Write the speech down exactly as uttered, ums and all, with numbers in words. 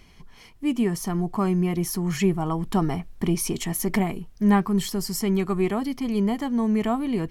Vidio sam u kojoj mjeri su uživala u tome, prisjeća se Gray. Nakon što su se njegovi roditelji nedavno umirovili od